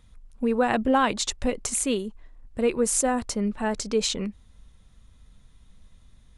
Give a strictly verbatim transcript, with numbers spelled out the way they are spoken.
We were obliged to put to sea, but it was certain perdition.